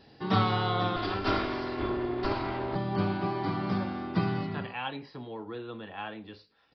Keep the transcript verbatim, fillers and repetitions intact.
Kind of adding some more rhythm and adding just